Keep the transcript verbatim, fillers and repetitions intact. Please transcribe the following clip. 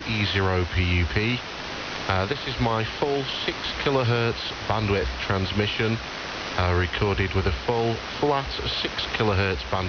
E zero P U P. Uh, this is my full six kilohertz bandwidth transmission, uh, recorded with a full flat six kilohertz bandwidth.